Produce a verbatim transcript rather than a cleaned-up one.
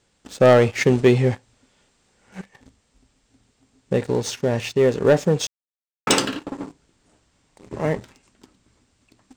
Sorry, shouldn't be here. Make a little scratch there as a reference. Alright.